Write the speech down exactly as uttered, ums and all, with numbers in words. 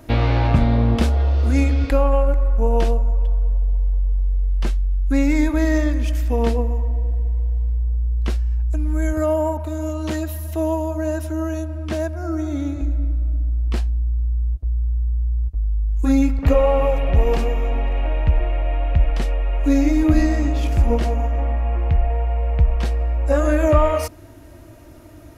We got what we wished for, and we're all gonna live forever in memory. We got what we wished for, and we're all